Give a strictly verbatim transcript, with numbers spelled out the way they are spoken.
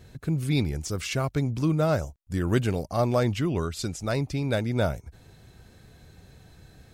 Convenience of shopping Blue Nile, the original online jeweler since nineteen ninety-nine.